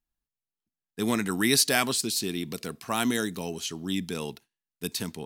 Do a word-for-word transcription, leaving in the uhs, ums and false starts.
They wanted to reestablish the city, but their primary goal was to rebuild the temple